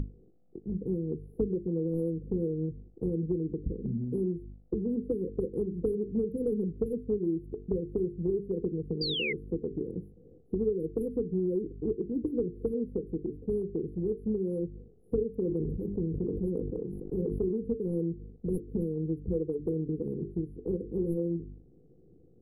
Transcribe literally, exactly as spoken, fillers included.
uh, public in the Lion King and Winnie the Pooh. Mm-hmm. And we thought that, and they, Nintendo had just released their first voice recognition libraries for the D S. So we were like, that's a great, if we build a friendship with these characters, what's more social than talking to the characters? Uh, so we took on that challenge as part of our game design, which is allowing